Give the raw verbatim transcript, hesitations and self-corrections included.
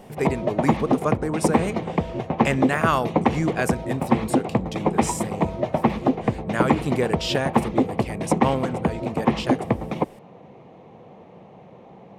if they didn't believe what the fuck they were saying. And now you as an influencer can do the same thing. Now you can get a check for being a Candace Owens. Now you can get a check